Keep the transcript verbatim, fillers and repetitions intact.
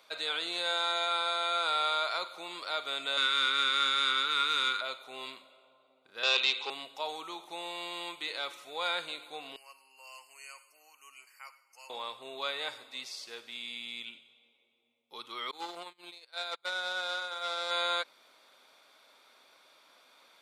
أدعياءكم أبناءكم ذلكم قولكم بأفواهكم والله يقول الحق وهو يهدي السبيل ادعوهم لآبائهم